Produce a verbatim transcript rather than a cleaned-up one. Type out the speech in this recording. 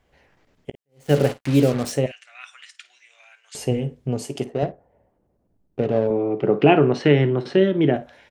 ese respiro, no sé, al trabajo, al estudio, a no sé, no sé qué sea. Pero, pero claro, no sé, no sé, mira.